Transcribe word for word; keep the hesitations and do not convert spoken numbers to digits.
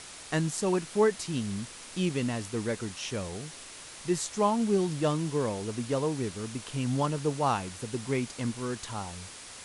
And so at fourteen, even as the records show, this strong-willed young girl of the Yellow River became one of the wives of the great Emperor Tai.